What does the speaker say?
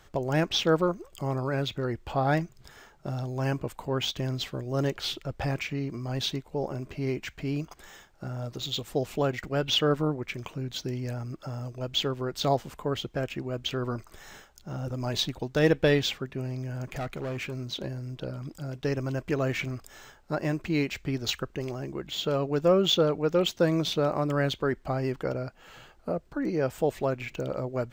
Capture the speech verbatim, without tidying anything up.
a LAMP server on a Raspberry Pi. Uh, LAMP, of course, stands for Linux, Apache, MySQL, and P H P. Uh, this is a full-fledged web server, which includes the um, uh, web server itself, of course, Apache Web Server, uh, the MySQL database for doing uh, calculations and um, uh, data manipulation, uh, and P H P, the scripting language. So with those uh, with those things uh, on the Raspberry Pi, you've got a, a pretty uh, full-fledged uh, web